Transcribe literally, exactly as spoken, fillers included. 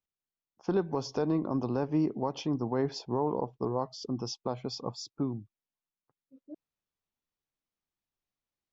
Philip was standing on the levee watching the waves roll off the rocks and the splashes of spume.